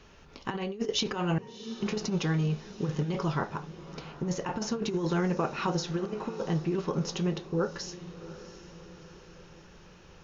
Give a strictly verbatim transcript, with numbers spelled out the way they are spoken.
And I knew that she'd gone on an interesting journey with the Nyckelharpa. In this episode, you will learn about how this really cool and beautiful instrument works,